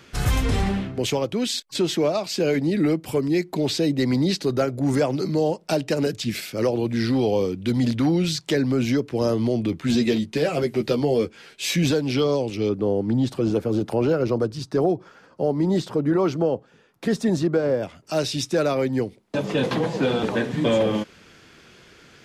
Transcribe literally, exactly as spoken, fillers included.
Bonsoir à tous. Ce soir s'est réuni le premier conseil des ministres d'un gouvernement alternatif. À l'ordre du jour deux mille douze, quelles mesures pour un monde plus égalitaire, avec notamment Suzanne Georges, dans ministre des Affaires étrangères, et Jean-Baptiste Ayrault, en ministre du Logement. Christine Sibert a assisté à la réunion. Merci à tous d'être... Euh...